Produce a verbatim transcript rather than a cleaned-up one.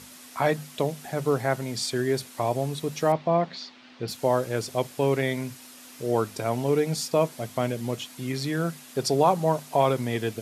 I don't ever have any serious problems with Dropbox as far as uploading or downloading stuff. I find it much easier. It's a lot more automated